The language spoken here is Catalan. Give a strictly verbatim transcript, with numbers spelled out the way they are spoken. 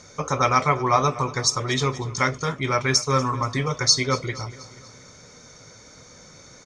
quedarà regulada pel que establix el contracte i la resta de normativa que siga aplicable.